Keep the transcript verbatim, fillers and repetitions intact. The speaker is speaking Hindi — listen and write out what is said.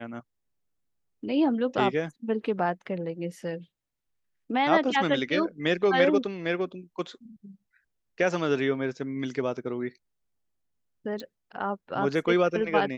है ना। नहीं, हम लोग ठीक है, आपस में मिल के बात कर लेंगे सर। मैं ना आपस क्या में करती मिलके हूँ, मेरे को मेरे को कल। तुम मेरे को तुम कुछ क्या समझ रही हो, मेरे से मिलके बात करोगी? सर, आप मुझे आपसे कोई बात कल नहीं बात करनी।